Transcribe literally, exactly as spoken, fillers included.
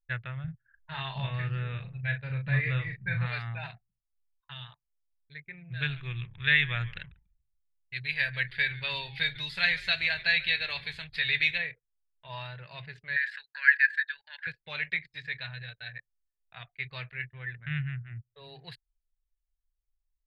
जाता मैं। हाँ, ऑफिस और बेहतर होता है, ये मतलब इससे तो बचता। हाँ, हाँ, लेकिन अ, बिल्कुल वही बात है। ये भी है, बट फिर वो फिर दूसरा हिस्सा भी आता है कि अगर ऑफिस हम चले भी गए और ऑफिस में सो कॉल्ड जैसे जो ऑफिस पॉलिटिक्स जिसे कहा जाता है आपके कॉर्पोरेट वर्ल्ड में, हुँ, हुँ, हुँ। तो उस